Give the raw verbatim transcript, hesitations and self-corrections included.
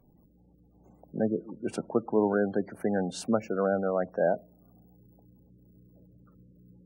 Make it just a quick little rim. Take your finger and smush it around there like that.